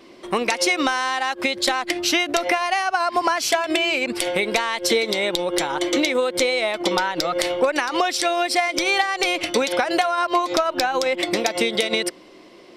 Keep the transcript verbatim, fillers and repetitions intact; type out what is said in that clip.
ngakimara kwica shiduka reba mu mashami ngakinyebuka nihutiye kumanuka ko namushuje ngirani witwa nda wa mukobwa we ngatinge nitwa